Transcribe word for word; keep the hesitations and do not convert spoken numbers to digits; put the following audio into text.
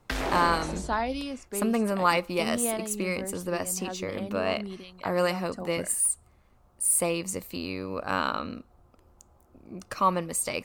Um, Society is based some things in life, yes, Indiana experience University is the best teacher, but I really hope October. This saves a few um, common mistakes